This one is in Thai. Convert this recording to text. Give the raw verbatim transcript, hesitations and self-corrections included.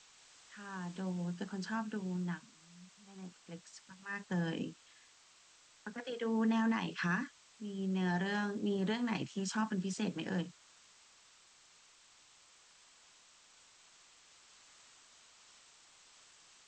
ค่ะดูเป็นคนชอบดูหนังใน Netflix มากๆเลยปกติดูแนวไหนคะมีเนื้อเรื่องมีเรื่องไหนที่ชอบเป็นพิเศษไหมเอ่ย